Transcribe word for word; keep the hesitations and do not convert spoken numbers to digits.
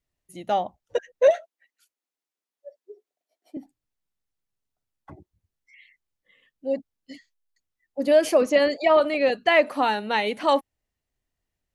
急到。我我觉得首先要那个贷款买一套